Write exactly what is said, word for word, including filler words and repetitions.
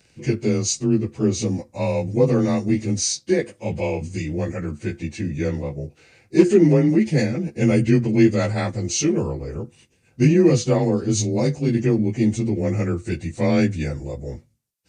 look at this through the prism of whether or not we can stick above the one hundred fifty-two yen level. If and when we can, and I do believe that happens sooner or later, the U S dollar is likely to go looking to the one hundred fifty-five yen level.